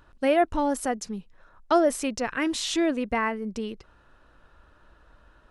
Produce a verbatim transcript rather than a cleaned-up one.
Later Paula said to me, "Oh, Lisita, I'm surely bad indeed."